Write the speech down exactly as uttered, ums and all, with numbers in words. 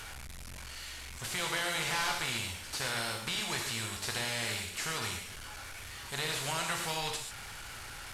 We feel very happy to be with you today, truly. It is wonderful